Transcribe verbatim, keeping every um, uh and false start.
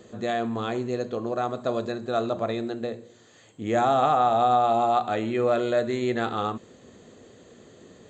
അധ്യായം മാഇദയിലെ തൊണ്ണൂറാമത്തെ വചനത്തിൽ അല്ലാഹ് പറയുന്നുണ്ട്, യാ അയ്യുഹല്ലദീന ആമനൂ